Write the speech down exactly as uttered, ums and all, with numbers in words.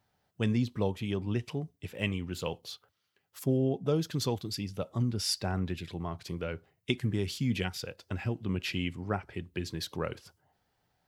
when these blogs yield little, if any, results. For those consultancies that understand digital marketing, though, it can be a huge asset and help them achieve rapid business growth.